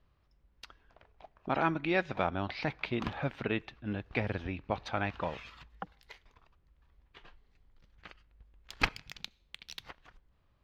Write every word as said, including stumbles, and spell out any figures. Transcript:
Mae'r amgueddfa mewn llecyn hyfryd yn y gerddi botanegol.